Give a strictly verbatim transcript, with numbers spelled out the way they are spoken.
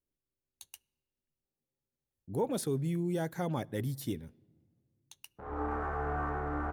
Goma sau biyu ya kama ɗari kenan.